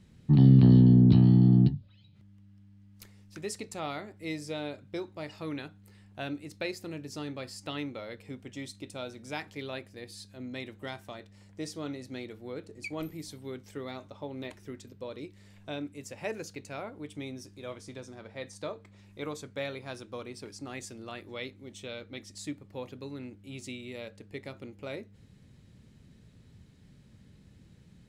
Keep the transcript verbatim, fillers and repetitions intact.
So this guitar is uh, built by Hohner. Um, it's based on a design by Steinberg, who produced guitars exactly like this, um, made of graphite. This one is made of wood. It's one piece of wood throughout the whole neck through to the body. Um, it's a headless guitar, which means it obviously doesn't have a headstock. It also barely has a body, so it's nice and lightweight, which uh, makes it super portable and easy uh, to pick up and play.